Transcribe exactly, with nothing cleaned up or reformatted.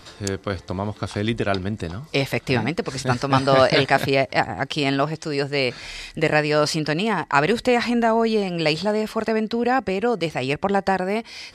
Eh, pues tomamos café literalmente, ¿no? Efectivamente, porque se están tomando el café aquí en los estudios de, de Radio Sintonía. Abre usted agenda hoy en la isla de Fuerteventura, pero desde ayer por la tarde